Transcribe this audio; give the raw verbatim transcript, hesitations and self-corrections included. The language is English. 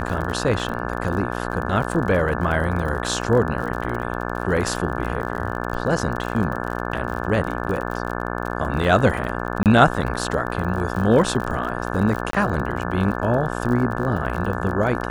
conversation, the Caliph could not forbear admiring their extraordinary beauty, graceful behavior, pleasant humor, and ready wit. On the other hand, nothing struck him with more surprise than the calendars being all three blind of the right